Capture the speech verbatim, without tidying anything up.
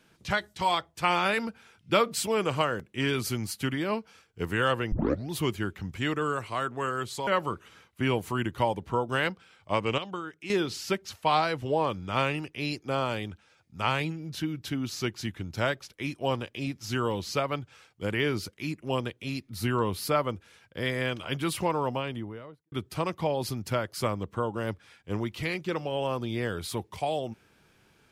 Tech Talk time. Doug Swinhart is in studio. If you're having problems with your computer, hardware, whatever, feel free to call the program. Uh, the number is six five one, nine eight nine, nine two two six. You can text eight one eight zero seven. That is eight one eight zero seven. And I just want to remind you, we always get a ton of calls and texts on the program, and we can't get them all on the air. So call